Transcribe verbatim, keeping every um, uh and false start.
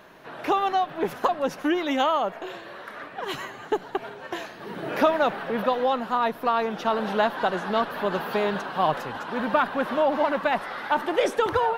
Coming up, that was really hard. Coming up, we've got one high-flying challenge left that is not for the faint-hearted. We'll be back with more Wanna Bet after this. Don't go away.